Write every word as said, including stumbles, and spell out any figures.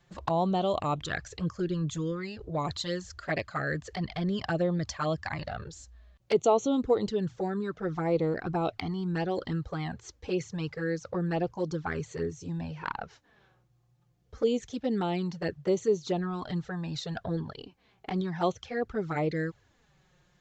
all metal objects, including jewelry, watches, credit cards, and any other metallic items. It's also important to inform your provider about any metal implants, pacemakers, or medical devices you may have. Please keep in mind that this is general information only, and your healthcare provider